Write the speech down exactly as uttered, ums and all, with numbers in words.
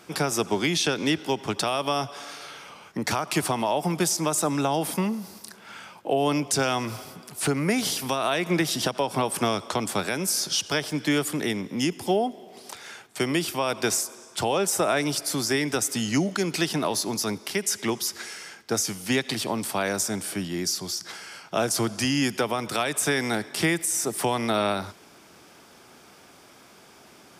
Saporizhzhia, Dnipro, Poltawa. In Kharkiv haben wir auch ein bisschen was am Laufen. Und ähm, für mich war eigentlich, ich habe auch auf einer Konferenz sprechen dürfen in Dnipro. Für mich war das Tollste eigentlich zu sehen, dass die Jugendlichen aus unseren Kids-Clubs, dass sie wirklich on fire sind für Jesus. Also die, da waren dreizehn Kids von äh,